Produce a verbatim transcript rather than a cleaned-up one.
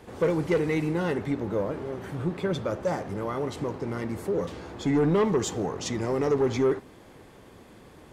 But it would get an eighty-nine, and people go, who cares about that? You know, I want to smoke the ninety-four. So you're numbers whores, you know? In other words, you're